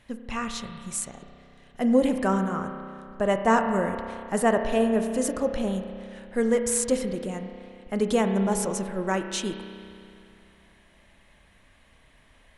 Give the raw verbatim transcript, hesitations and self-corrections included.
of passion, he said, and would have gone on, but at that word, as at a pang of physical pain, her lips stiffened again, and again the muscles of her right cheek